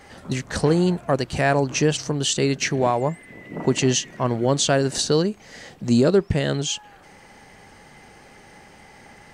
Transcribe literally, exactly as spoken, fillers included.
They're clean are the cattle just from the state of Chihuahua, which is on one side of the facility. The other pens